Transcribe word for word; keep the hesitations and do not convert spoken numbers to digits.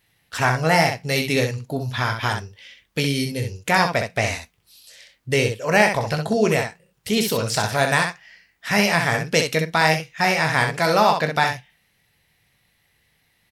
ครั้งแรกในเดือนกุมภาพันธ์ปีหนึ่งพันเก้าร้อยแปดสิบแปดเดทแรกของทั้งคู่เนี่ยที่สวนสาธารณะให้อาหารเป็ดกันไปให้อาหารกระรอกกันไป